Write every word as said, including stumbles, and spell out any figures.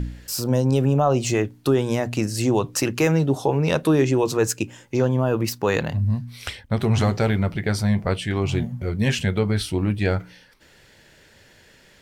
sme nevnímali, že tu je nejaký život cirkevný, duchovný a tu je život svetský, že oni majú byť spojené. Uh-huh. Na tom žaltári napríklad sa mi páčilo, že v dnešnej dobe sú ľudia